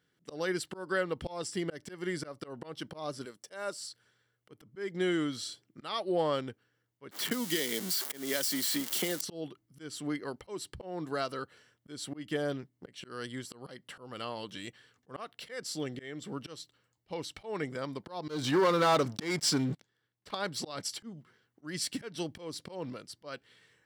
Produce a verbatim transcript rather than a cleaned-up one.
The latest program to pause team activities after a bunch of positive tests. But the big news, not one, but two games in the S E C canceled this week, or postponed rather, this weekend. Make sure I use the right terminology. We're not canceling games, we're just postponing them. The problem is you're running out of dates and time slots to reschedule postponements. But